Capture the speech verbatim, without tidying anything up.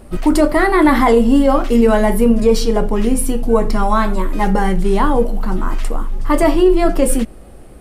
Kutokana na hali hiyo iliwalazimu jeshi la polisi kuwatawanya na baadhi yao kukamatwa. Hata hivyo kesi